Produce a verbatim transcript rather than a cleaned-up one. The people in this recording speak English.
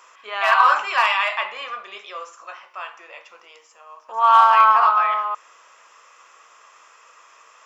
Yeah. And honestly, like I, I didn't even believe it was gonna happen until the actual day itself. Wow. I like kind of like